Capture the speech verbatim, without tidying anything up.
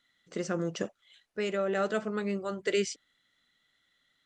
estresa mucho. Pero la otra forma que encontré es